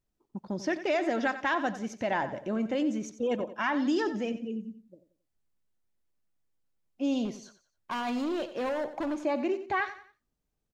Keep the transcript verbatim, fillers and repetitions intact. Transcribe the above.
Com certeza, eu já estava desesperada. Eu entrei em desespero, ali eu entrei em desespero. Isso. Aí eu comecei a gritar.